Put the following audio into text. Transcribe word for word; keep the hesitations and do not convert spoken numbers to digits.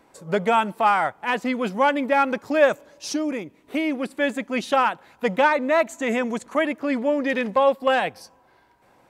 The gunfire. As he was running down the cliff, shooting, he was physically shot. The guy next to him was critically wounded in both legs.